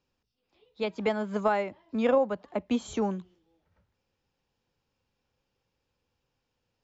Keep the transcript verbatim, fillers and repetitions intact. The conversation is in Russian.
я тебя называю не робот а писюн